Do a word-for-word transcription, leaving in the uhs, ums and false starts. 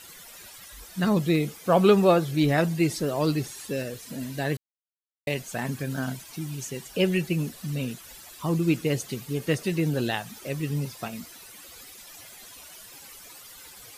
Now the problem was we have this uh, all this uh, direct sets, antennas, T V sets, everything made. How do we test it? We tested in the lab. Everything is fine.